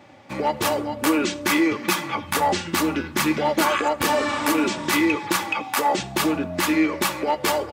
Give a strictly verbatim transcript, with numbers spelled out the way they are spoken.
Walk out with a deal, I walk with a deal. Walk out with a deal, I walk with a deal. Walk out.